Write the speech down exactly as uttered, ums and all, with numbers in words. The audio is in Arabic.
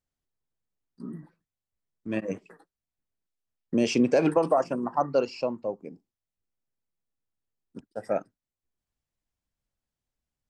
ماشي. ماشي، نتقابل برضه عشان نحضر الشنطة وكده. اتفقنا.